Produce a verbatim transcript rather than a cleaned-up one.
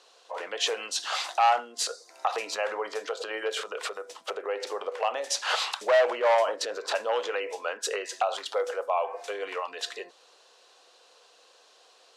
emissions, and I think it's in everybody's interest to do this for the for the for the greater good of the planet. Where we are in terms of technology enablement is, as we've spoken about earlier on this in